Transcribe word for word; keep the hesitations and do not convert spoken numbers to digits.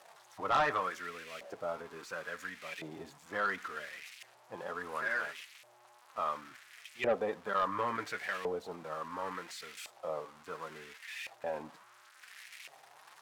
What I've always really liked about it is that everybody is very gray, and everyone very. has, um, you know, they, there are moments of heroism, there are moments of, of villainy, and